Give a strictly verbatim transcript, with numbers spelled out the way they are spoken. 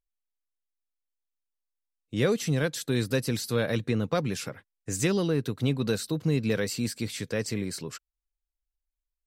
Я очень рад, что издательство Alpina Publisher сделало эту книгу доступной для российских читателей и слушателей.